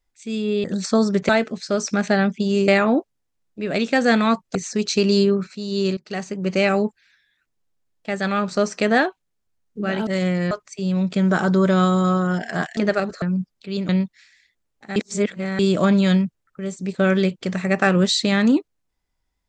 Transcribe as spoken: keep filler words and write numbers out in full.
في الصوص بتايب اوف صوص مثلا في بتاعه بيبقى ليه كذا نوع، السويت شيلي وفي الكلاسيك بتاعه، كذا نوع صوص كده. وبعد بقى كده تحطي ممكن بقى ذرة، آه، كده بقى بتحطي جرين اون، في اونيون، كريسبي كارليك كده، حاجات على الوش يعني.